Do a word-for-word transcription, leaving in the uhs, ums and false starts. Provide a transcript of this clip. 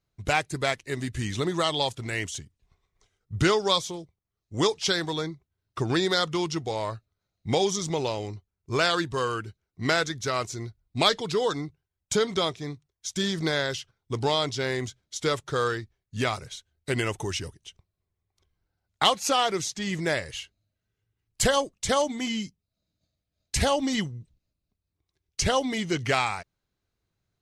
back-to-back M V Ps. Let me rattle off the names to you. Bill Russell, Wilt Chamberlain, Kareem Abdul-Jabbar, Moses Malone, Larry Bird, Magic Johnson, Michael Jordan, Tim Duncan, Steve Nash, LeBron James, Steph Curry, Giannis, and then, of course, Jokic. Outside of Steve Nash, tell tell me, tell me, tell me the guy